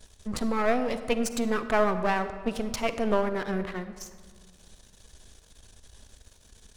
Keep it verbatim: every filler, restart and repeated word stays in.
And tomorrow, if things do not go on well, we can take the law in our own hands.